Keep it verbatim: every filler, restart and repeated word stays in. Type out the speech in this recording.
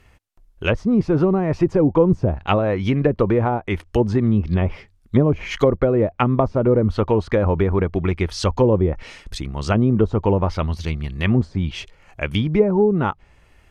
Lesní sezona je sice u konce, ale jinde to běhá i v podzimních dnech. Miloš Škorpel je ambasadorem Sokolského běhu republiky v Sokolově. Přímo za ním do Sokolova samozřejmě nemusíš. Výběhu na